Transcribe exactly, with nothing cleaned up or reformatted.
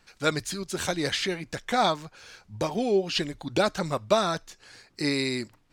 והמציאות צריכה ליישר איתה קו, ברור שנקודת המבט אה,